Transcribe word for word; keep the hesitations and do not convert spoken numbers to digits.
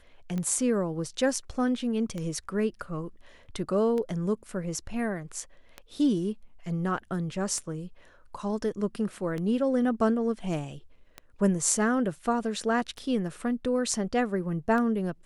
and Cyril was just plunging into his greatcoat to go and look for his parents. He, and not unjustly, called it looking for a needle in a bundle of hay, when the sound of Father's latchkey in the front door sent everyone bounding up